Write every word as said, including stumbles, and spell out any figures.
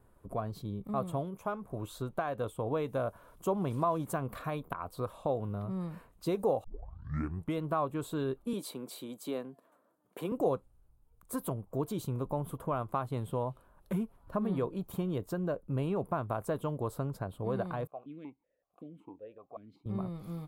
关系啊，从川普时代的所谓的中美贸易战开打之后呢，嗯，结果演变到就是疫情期间，苹果这种国际型的公司突然发现说，哎，他们有一天也真的没有办法在中国生产所谓的 iPhone，嗯，因为公署的一个关系嘛，嗯嗯，